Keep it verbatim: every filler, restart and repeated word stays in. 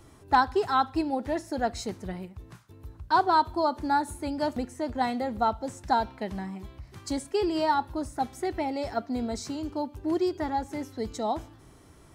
ताकि आपकी मोटर सुरक्षित रहे। अब आपको अपना सिंगर मिक्सर ग्राइंडर वापस स्टार्ट करना है, जिसके लिए आपको सबसे पहले अपनी मशीन को पूरी तरह से स्विच ऑफ